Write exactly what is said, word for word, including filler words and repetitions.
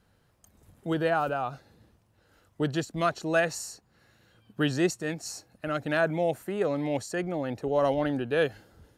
without, uh, with just much less resistance, and I can add more feel and more signal into what I want him to do.